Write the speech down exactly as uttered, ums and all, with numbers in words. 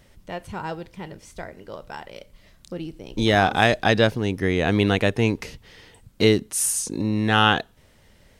That's how I would kind of start and go about it. What do you think? Yeah, I, I definitely agree. I mean, like, I think it's not